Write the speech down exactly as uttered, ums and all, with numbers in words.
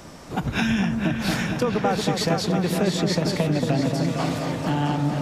Talk about success. I mean, the first success came at Benetton. Um,